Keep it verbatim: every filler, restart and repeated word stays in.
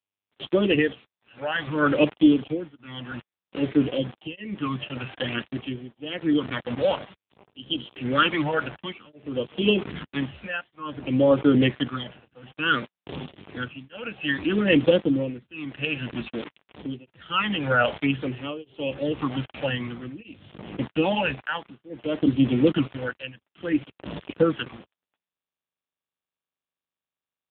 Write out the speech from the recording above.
It's going to hit, drive hard upfield towards the boundary. Wolford again goes for the sack, which is exactly what Beckham wants. He keeps driving hard to push Wolford upfield and snaps it off at the marker and makes the grab for the first down. Now, if you notice here, Eli and Beckham were on the same page with this one. It was a timing route based on how they saw Wolford was playing the release. The ball is out before Beckham's even looking for it, and it's placed perfectly.